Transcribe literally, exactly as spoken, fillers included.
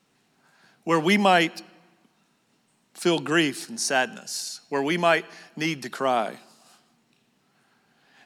where we might feel grief and sadness, where we might need to cry.